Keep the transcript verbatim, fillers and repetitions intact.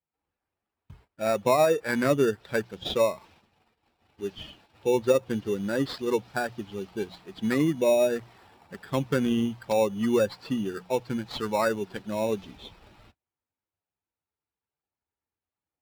uh, buy another type of saw, which folds up into a nice little package like this. It's made by a company called U S T, or Ultimate Survival Technologies.